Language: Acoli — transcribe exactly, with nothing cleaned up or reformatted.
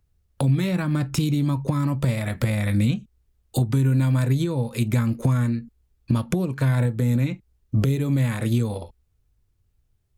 Omera matidi ma kwano pere pere ni obedo namba aryo i gang kwan ma pol kare bene bedo me aryo.